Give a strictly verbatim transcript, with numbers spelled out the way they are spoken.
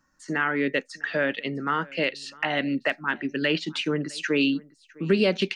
scenario that's occurred in the market um, that might be related to your industry, re-educate